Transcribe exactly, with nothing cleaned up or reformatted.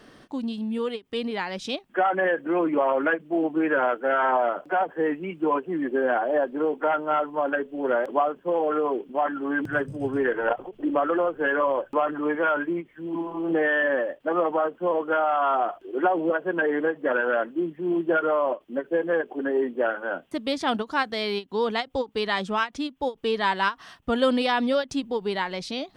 ကူညီမျိုးတွေပေးနေတာလေရှင်ကားနဲ့တို့ရွာလိုက်ပို့ပေးတာကကားဆယ်ကြီးကျော်ရှိပြီခင်ဗျအဲ့ဒါတို့ကားငါးမှလိုက်ပို့တာဘာဆောလို့ဘာလူလိုက်ပို့ပေးတယ်ခင်ဗျဒီမှာလောလောဆယ်တော့ဘာလူကလီချူနဲ့တော့ဘာဆောကလောက်ဝဆနေရကြတယ်လီချူကြတော့နှစ်ဆယ်နဲ့ခုနှစ်ကြာစစ်ပေးဆောင်ဒုက္ခသည်တွေကိုလိုက်ပို့ပေးတာရွာအထိပို့ပေးတာလားဘယ်လိုနေရာမျိုးအထိပို့ပေးတာလဲရှင်